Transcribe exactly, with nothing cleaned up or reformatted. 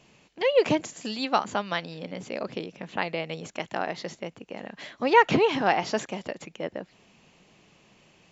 then you can just leave out some money and then say okay you can fly there and then you scatter our ashes there together oh ya can we have our ashes scattered together